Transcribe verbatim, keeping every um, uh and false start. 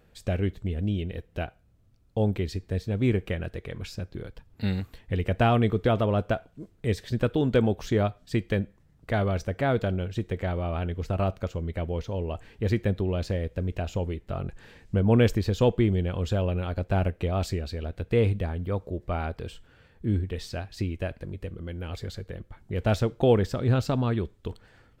sitä rytmiä niin, että onkin sitten siinä virkeänä tekemässä työtä. Mm. Eli tämä on niin kuin tällä tavalla, että ensiksi niitä tuntemuksia, sitten käydään sitä käytännön, sitten käydään vähän niin kuin sitä ratkaisua, mikä voisi olla, ja sitten tulee se, että mitä sovitaan. Me monesti se sopiminen on sellainen aika tärkeä asia siellä, että tehdään joku päätös yhdessä siitä, että miten me mennään asiassa eteenpäin. Ja tässä koodissa on ihan sama juttu.